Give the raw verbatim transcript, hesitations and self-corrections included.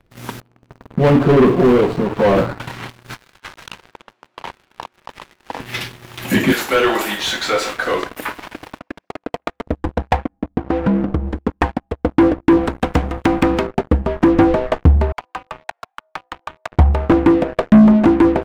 One coat of oil so far. It gets better with each successive coat.